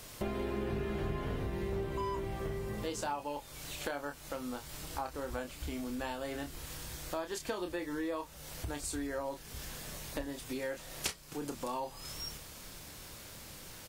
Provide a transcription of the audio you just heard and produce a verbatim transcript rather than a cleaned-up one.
Hey Salvo, it's Trevor from the Outdoor Adventure Team with Matt Layden. I uh, just killed a big Rio, nice three year old, ten inch beard with the bow.